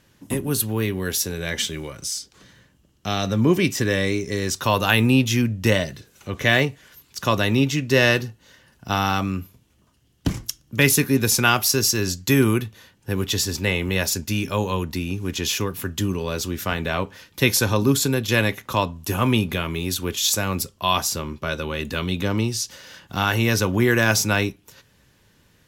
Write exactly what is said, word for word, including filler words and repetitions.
It was way worse than it actually was. Uh, the movie today is called I Need You Dead, okay? It's called I Need You Dead. Um, basically, the synopsis is Dude, which is his name, yes, a D O O D, which is short for Doodle, as we find out, takes a hallucinogenic called Dummy Gummies, which sounds awesome, by the way, Dummy Gummies. Uh, he has a weird-ass night.